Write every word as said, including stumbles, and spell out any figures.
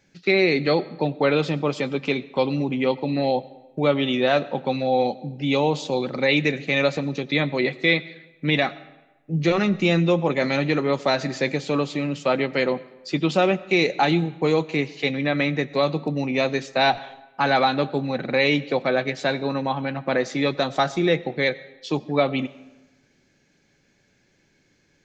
Es que yo concuerdo cien por ciento que el C O D murió como jugabilidad o como dios o rey del género hace mucho tiempo. Y es que, mira, yo no entiendo, porque al menos yo lo veo fácil, sé que solo soy un usuario, pero si tú sabes que hay un juego que genuinamente toda tu comunidad está alabando como el rey, que ojalá que salga uno más o menos parecido, tan fácil es escoger su jugabilidad